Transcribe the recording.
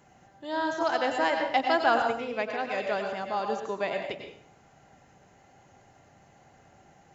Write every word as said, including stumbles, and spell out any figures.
Yeah, so that's why at first I was thinking if I cannot get a job in Singapore, I'll just go back and take